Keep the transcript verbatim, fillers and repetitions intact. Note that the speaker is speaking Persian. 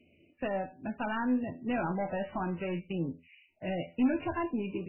مثلا نمیدونم موقع فاندریزینگ اینو چقدر میدید